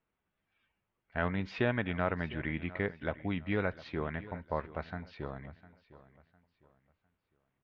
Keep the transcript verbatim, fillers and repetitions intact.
È un insieme di norme giuridiche la cui violazione comporta sanzioni.